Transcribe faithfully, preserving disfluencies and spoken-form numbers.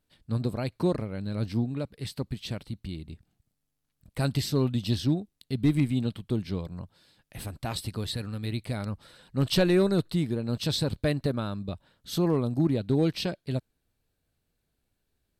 Non dovrai correre nella giungla e stropicciarti i piedi. Canti solo di Gesù e bevi vino tutto il giorno. È fantastico essere un americano. Non c'è leone o tigre, non c'è serpente e mamba, solo l'anguria dolce e la